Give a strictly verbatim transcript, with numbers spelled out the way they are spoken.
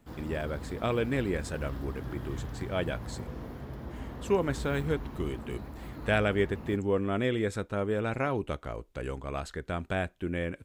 jääväksi alle neljänsadan vuoden pituiseksi ajaksi. Suomessa ei hötkyilty. Täällä vietettiin vuonna neljäsataa vielä rautakautta, jonka lasketaan päättyneen